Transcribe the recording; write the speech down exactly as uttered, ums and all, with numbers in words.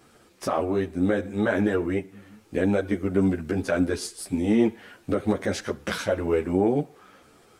تعويض معنوي، لان غادي يقول لهم البنت عندها ست سنين دونك ما كانش كتدخل والو،